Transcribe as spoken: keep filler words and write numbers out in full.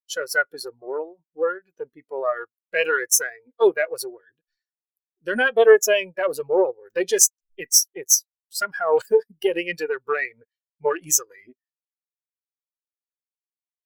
shows up as a moral word, then people are better at saying, oh, that was a word. They're not better at saying that was a moral word. They just, it's it's somehow getting into their brain more easily.